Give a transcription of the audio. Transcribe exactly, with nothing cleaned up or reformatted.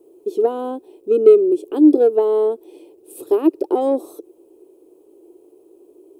ich wahr, wie nehmen mich andere wahr. Fragt auch